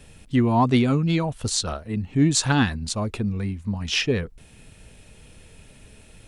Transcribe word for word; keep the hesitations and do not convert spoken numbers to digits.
You are the only officer in whose hands I can leave my ship.